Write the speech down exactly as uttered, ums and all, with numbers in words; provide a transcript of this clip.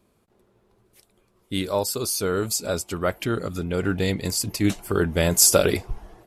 He also serves as director of the Notre Dame Institute for Advanced Study.